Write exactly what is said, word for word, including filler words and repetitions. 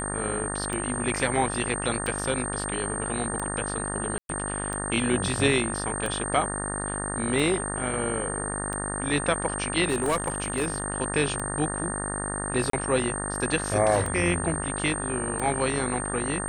euh, parce qu'il voulait clairement virer plein de personnes, parce qu'il y avait vraiment beaucoup de personnes problématiques. Et il le disait, il s'en cachait pas. Mais euh, l'État portugais, les lois portugaises protègent beaucoup les employés. C'est-à-dire que c'est ah, très oui. compliqué de renvoyer un employé